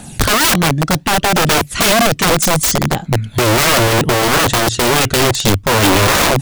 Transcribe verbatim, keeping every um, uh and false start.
朋友们能够多多的来参与跟支持的。嗯，我我我目前协会刚起步以后，